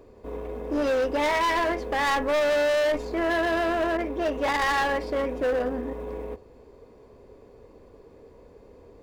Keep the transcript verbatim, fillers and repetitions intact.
Gejaus pabosur, gejaus sujud.